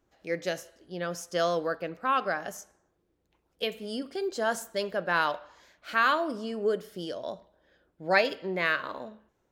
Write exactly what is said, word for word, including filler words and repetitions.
you're just, you know, still a work in progress. If you can just think about how you would feel right now